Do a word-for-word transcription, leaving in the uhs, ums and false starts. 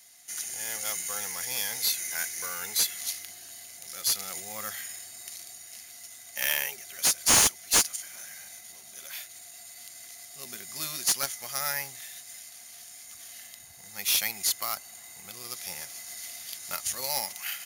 And without burning my hands, that burns. About some of that water. And get the rest of that soapy stuff out of there. A little bit of, a little bit of glue that's left behind. A nice shiny spot in the middle of the pan. Not for long.